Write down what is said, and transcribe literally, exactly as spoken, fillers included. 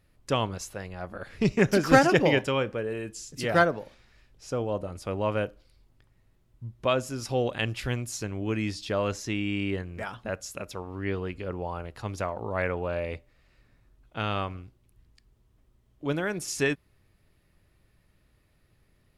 dumbest thing ever. It's, it's incredible. Just getting a toy, but it's it's yeah, incredible. So well done. So I love it. Buzz's whole entrance and Woody's jealousy, and yeah. that's that's a really good one. It comes out right away. Um, when they're in Sid,